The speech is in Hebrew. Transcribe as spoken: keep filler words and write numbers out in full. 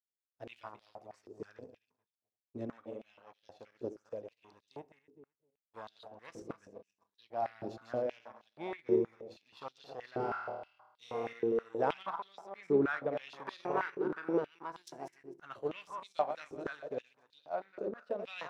אני ואני סוציאלית, שנינו מגיעים מהרקע של עובדות סוציאלית קהילתית, ואנחנו לא עושים בזה. רגע, שנייה גם להגיד, לשאול את השאלה, למה אנחנו לא עושים זה? אולי גם איזשהו שאלה, מה זה? אנחנו לא עושים בעבודה סוציאלית קהילתית, האמת שאני